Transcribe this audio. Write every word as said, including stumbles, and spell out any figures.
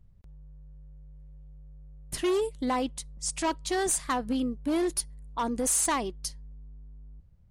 Three light structures have been built on this site.